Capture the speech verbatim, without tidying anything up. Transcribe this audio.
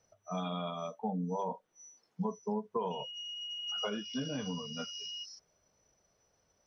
あ今後もっともっと計り知れないものになっていく。